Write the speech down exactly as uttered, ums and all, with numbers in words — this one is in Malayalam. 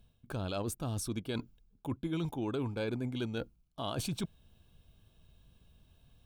കാലാവസ്ഥ ആസ്വദിക്കാൻ കുട്ടികളും കൂടെ ഉണ്ടായിരുന്നെങ്കിൽ എന്ന് ആശിച്ചു.